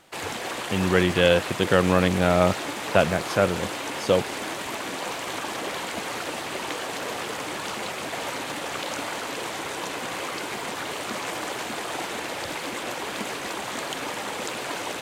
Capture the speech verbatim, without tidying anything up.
and ready to hit the ground running uh, that next Saturday. So.